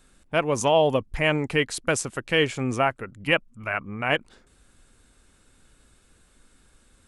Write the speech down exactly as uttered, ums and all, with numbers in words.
That was all the pancake specifications I could get that night.